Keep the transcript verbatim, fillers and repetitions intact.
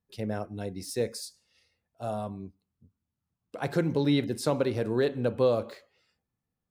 came out in ninety-six. Um, I couldn't believe that somebody had written a book